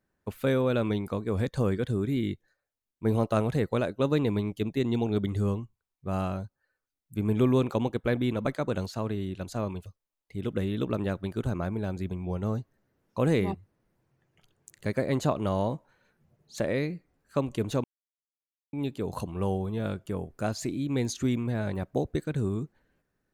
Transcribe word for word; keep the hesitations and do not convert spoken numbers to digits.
có fail hay là mình có kiểu hết thời các thứ thì mình hoàn toàn có thể quay lại clubbing để mình kiếm tiền như một người bình thường. Và vì mình luôn luôn có một cái plan B nó backup ở đằng sau thì làm sao mà mình thì lúc đấy lúc làm nhạc mình cứ thoải mái mình làm gì mình muốn thôi. Có thể Vâng. cái cách anh chọn nó sẽ không kiếm cho như kiểu khổng lồ như là kiểu ca sĩ mainstream hay là nhạc pop biết các thứ,